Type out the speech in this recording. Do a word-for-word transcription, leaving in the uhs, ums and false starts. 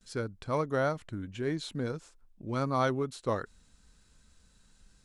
said telegraph to J. Smith when I would start.